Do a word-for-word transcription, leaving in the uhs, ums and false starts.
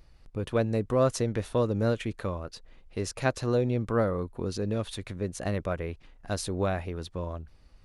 But when they brought him before the military court, his Catalonian brogue was enough to convince anybody as to where he was born.